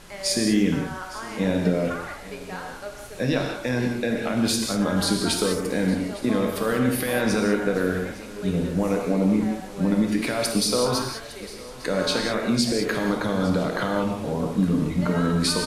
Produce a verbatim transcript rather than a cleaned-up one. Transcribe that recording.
city, and and, uh, and yeah, and, and I'm just I'm, I'm super stoked. And you know, for any fans that are that are you know want to want to meet want to meet the cast themselves, uh, check out east bay comic con dot com, or you know you can go on any social